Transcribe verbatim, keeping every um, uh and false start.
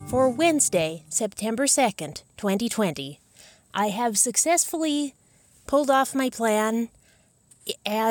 For Wednesday, September second, twenty twenty, I have successfully pulled off my plan as